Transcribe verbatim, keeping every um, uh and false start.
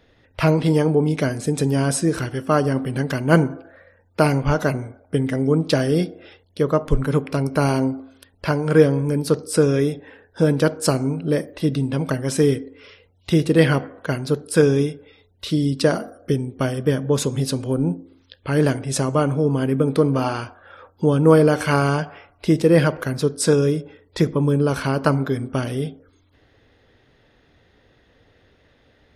ทั้งที่ยังบ่มีการเซ็นสัญญาซื้อขายไฟฟ้าอย่างเป็นทางการนั้นต่างพากันเป็นกังวลใจเกี่ยวกับผลกระทบต่างๆทั้งเรื่องเงินสดเสยเฮือนจัดสรรและที่ดินทำการเกษตรที่จะได้รับการสดเสยที่จะเป็นไปแบบบ่สมเหตุสมผลภายหลังที่ชาวบ้านฮู้มาในเบื้องต้นว่าหัวหน่วยราคาที่จะได้รับการสดเสยถูกประเมินราคาต่ำเกินไป